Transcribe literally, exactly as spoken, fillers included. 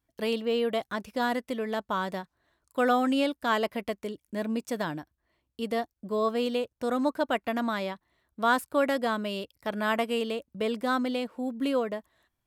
റെയിൽവേയുടെ അധികാരത്തിലുള്ള പാത കൊളോണിയൽ കാലഘട്ടത്തിൽ നിർമ്മിച്ചതാണ്, ഇത് ഗോവയിലെ തുറമുഖ പട്ടണമായ വാസ്കോഡ ഗാമയെ കർണാടകയിലെ ബെൽഗാമിലെ ഹൂബ്ലിയോട്